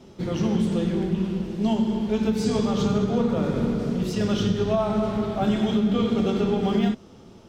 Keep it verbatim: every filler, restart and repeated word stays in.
Хожу, устаю. Но это все наша работа и все наши дела, они будут только до того момента.